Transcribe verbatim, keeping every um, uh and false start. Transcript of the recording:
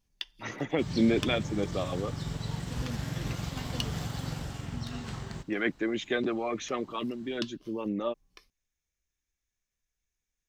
Sünnetlersin hesabı. Yemek demişken de bu akşam karnım bir acıktı lan. Ne